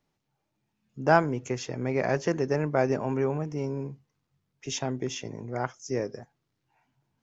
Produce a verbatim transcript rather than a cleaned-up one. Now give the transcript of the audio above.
دم میکشه. مگه عجله دارین بعد یه عمری اومدین پیشم بشینین؟ وقت زیاده.